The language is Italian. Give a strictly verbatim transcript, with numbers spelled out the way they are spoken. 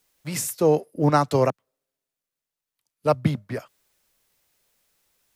visto una Torah, la Bibbia.